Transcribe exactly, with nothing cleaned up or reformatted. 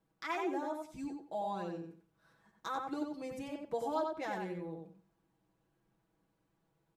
I love you all. आप लोग मुझे बहुत प्यारे हो.